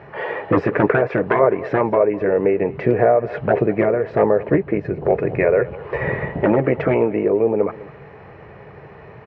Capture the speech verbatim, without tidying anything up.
is the compressor body. Some bodies are made in two halves bolted together, some are three pieces bolted together, and in between the aluminum